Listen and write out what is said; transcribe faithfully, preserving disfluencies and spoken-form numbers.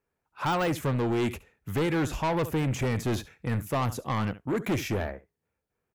Highlights from the week, Vader's Hall of Fame chances and thoughts on Ricochet.